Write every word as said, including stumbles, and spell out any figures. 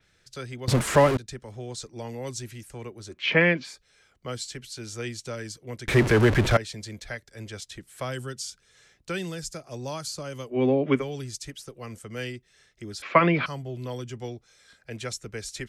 So he wasn't frightened to tip a horse at long odds if he thought it was a chance. Most tipsters these days want to keep their reputations intact and just tip favourites. Dean Lester, a lifesaver with all his tips that won for me. He was funny, humble, knowledgeable, and just the best tipster.